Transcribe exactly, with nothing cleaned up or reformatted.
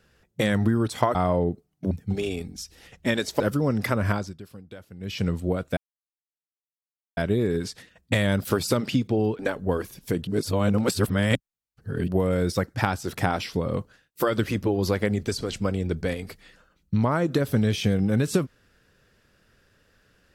and we were talking about what it means. And it's everyone kind of has a different definition of what that, that is. And for some people, net worth figure. So I know Mister Man was like passive cash flow. For other people, it was like, I need this much money in the bank. My definition, and it's a